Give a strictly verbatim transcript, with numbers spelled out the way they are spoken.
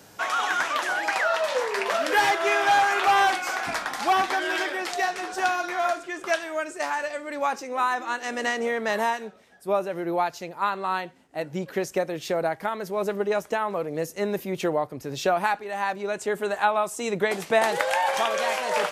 Thank you very much. Welcome to the Chris Ketman Show. I'm your host, Chris Ketman. We want to say hi to everybody watching live on M N N here in Manhattan, as well as everybody watching online at the chris gethard show dot com, as well as everybody else downloading this in the future. Welcome to the show. Happy to have you. Let's hear for the L L C, the greatest band.